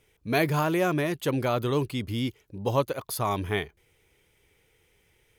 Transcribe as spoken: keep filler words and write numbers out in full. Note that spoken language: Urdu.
میگھالیہ میں چمگادڑوں کی بھی بہت اقسام ہیں۔